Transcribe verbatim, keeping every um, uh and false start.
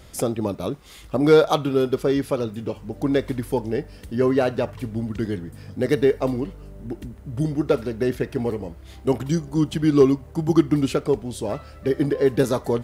sentimental xam nga àdduna dafay faral di dox ba ku nekk di foog ne yow yaa jàpp ci buum bu dëgër bi nekkate amour buum bu dag rek day fekki moromam donc du coup ci biir loolu ku bëgg a dund chacun pour soi day indi ay désaccord